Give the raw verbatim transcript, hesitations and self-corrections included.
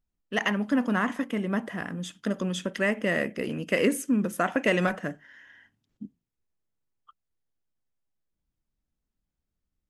لا انا ممكن اكون عارفه كلماتها، مش ممكن اكون مش فاكراها ك... ك... يعني كاسم، بس عارفه كلماتها.